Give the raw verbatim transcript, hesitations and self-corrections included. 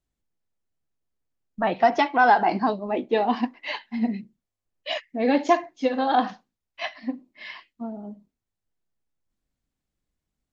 Mày có chắc đó là bạn thân của mày chưa? Mày có chắc chưa? Ờ.